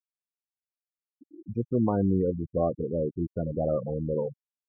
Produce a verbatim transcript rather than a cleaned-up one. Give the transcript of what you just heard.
just remind me of the thought that like we kind of got our own little